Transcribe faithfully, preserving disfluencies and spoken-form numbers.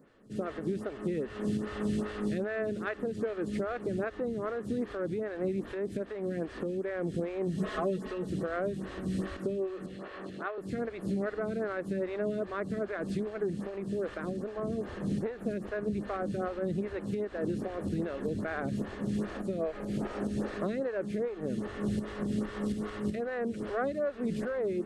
so I have to do some kids. And then I test drove his truck, and that thing, honestly, for being an eighty-six, that thing ran so damn clean. I was so surprised. So I was trying to be smart about it, and I said, you know what, my car's got two hundred twenty-four thousand miles. His has seventy-five thousand. He's a kid that just wants to, you know, go fast. So I ended up trading him. And then right as we trade,